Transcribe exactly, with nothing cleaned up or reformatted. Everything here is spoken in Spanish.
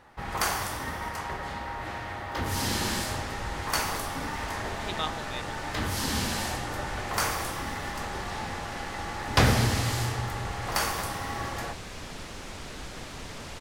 Más o menos.